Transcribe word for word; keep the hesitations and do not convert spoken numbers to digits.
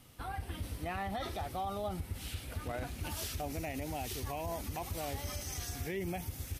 Nhai hết cả con luôn. Không, cái này nếu mà chịu khó bóc ra rim ấy